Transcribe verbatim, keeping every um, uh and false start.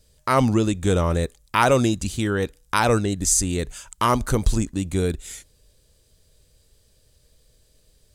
I'm really good on it. I don't need to hear it. I don't need to see it. I'm completely good.